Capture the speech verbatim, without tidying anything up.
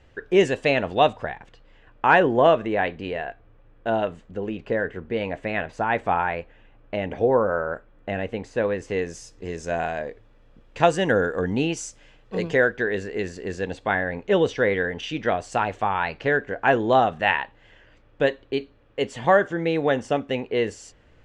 is a fan of Lovecraft. I love the idea of the lead character being a fan of sci-fi and horror, and I think so is his his uh, cousin or, or niece. The mm-hmm. character is, is is an aspiring illustrator, and she draws sci-fi character. I love that. But it it's hard for me when something is